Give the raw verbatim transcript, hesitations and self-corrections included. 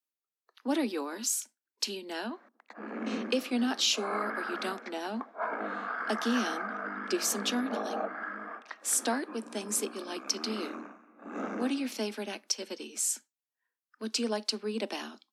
What are yours? Do you know? If you're not sure or you don't know, again, do some journaling. Start with things that you like to do. What are your favorite activities? What do you like to read about?